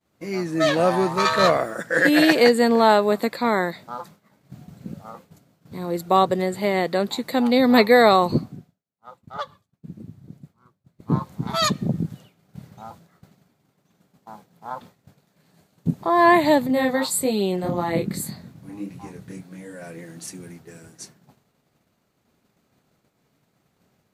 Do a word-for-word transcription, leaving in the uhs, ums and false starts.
He's in love with the car. He is in love with the car. Now he's bobbing his head. Don't you come near my girl. I have never seen the likes. We need to get a big mirror out here and see what he does.